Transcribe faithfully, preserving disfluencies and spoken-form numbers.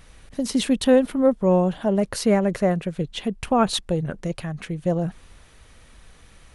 Since his return from abroad, Alexei Alexandrovich had twice been at their country villa.